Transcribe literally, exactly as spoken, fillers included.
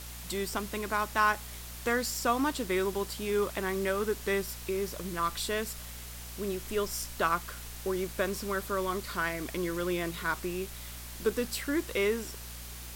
do something about that. There's so much available to you, and I know that this is obnoxious when you feel stuck or you've been somewhere for a long time and you're really unhappy. But the truth is,